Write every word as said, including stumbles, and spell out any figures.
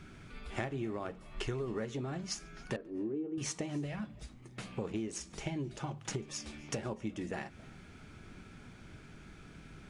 How do you write killer resumes that really stand out? Well, here's ten top tips to help you do that.